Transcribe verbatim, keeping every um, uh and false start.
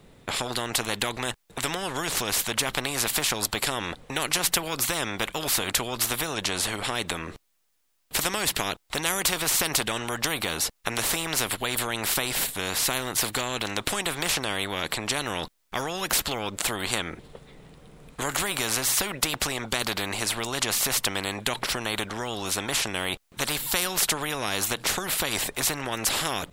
hold on to their dogma, the more ruthless the Japanese officials become, not just towards them but also towards the villagers who hide them. For the most part, the narrative is centered on Rodriguez, and the themes of wavering faith, the silence of God, and the point of missionary work in general are all explored through him. Rodriguez is so deeply embedded in his religious system and indoctrinated role as a missionary that he fails to realize that true faith is in one's heart,